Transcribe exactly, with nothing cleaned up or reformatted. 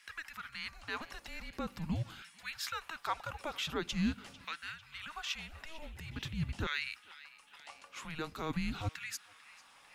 මැතිවරණයෙන් නැවත තේරීපත් වුණු ක්වීන්ස්ලන්ත කම්කරු පක්ෂ රජය අද නිල වශයෙන් තේරුම් දීමට නියමිතයි. ශ්‍රී ලංකාවේ හතළිස්